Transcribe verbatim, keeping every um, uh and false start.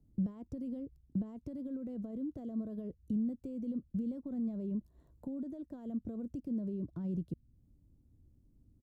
ബാറ്ററികൾ ബാറ്ററികളുടെ വരും തലമുറകൾ ഇന്നത്തേതിലും വില കുറഞ്ഞവയും കൂടുതൽ കാലം പ്രവർത്തിക്കുന്നവയും ആയിരിക്കും.